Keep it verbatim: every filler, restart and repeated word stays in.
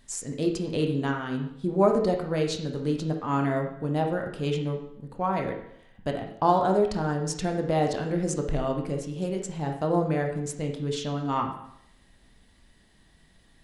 In eighteen eighty-nine, he wore the decoration of the Legion of Honor whenever occasion required, but at all other times turned the badge under his lapel because he hated to have fellow Americans think he was showing off.